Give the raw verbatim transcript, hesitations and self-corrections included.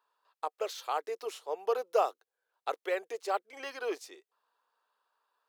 আপনার শার্টে তো সম্বরের দাগ আর প্যান্টে চাটনি লেগে রয়েছে।